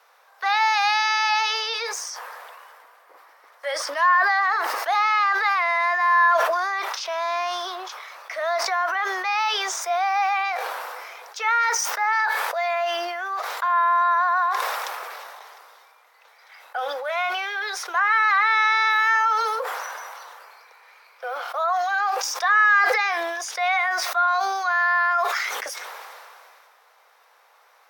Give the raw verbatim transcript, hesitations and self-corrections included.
face. There's not a fan that I would change, 'cause you're amazing, just the way you are. And when you smile, the whole world stops and stares for a while, 'cause